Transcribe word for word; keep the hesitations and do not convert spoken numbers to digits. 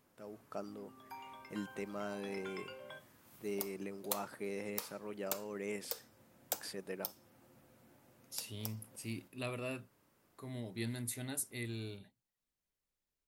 está buscando el tema de, de lenguaje, de desarrolladores, etcétera. Sí, sí, la verdad, como bien mencionas, el,